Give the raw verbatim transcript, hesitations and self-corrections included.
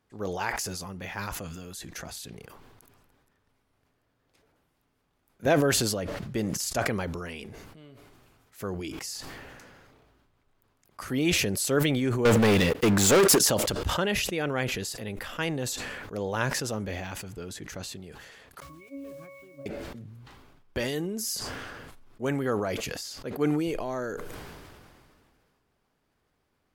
relaxes on behalf of those who trust in you. That verse has like been stuck in my brain mm. for weeks. Creation, serving you who have made it, exerts itself to punish the unrighteous and in kindness relaxes on behalf of those who trust in you. Creation actually like bends when we are righteous. Like when we are